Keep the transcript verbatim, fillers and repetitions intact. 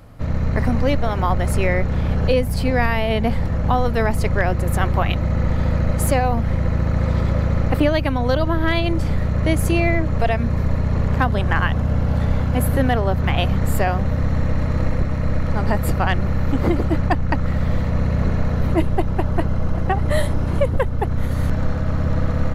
or complete them all this year, is to ride all of the rustic roads at some point. So I feel like I'm a little behind this year, but I'm probably not. It's the middle of May, so well, that's fun.